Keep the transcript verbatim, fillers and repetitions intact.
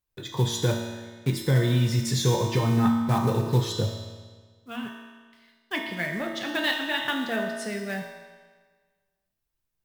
cluster, it's very easy to sort of join that, that little cluster. Right. Thank you very much. I'm gonna I'm gonna hand over to uh,